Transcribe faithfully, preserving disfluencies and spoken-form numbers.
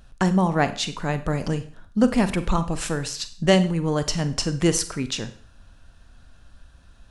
"I'm all right," she cried brightly. "Look after Papa first, then we will attend to this creature."